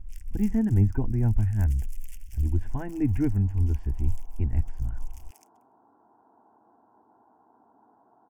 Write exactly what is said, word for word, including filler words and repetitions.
But his enemies got the upper hand, and he was finally driven from the city in exile.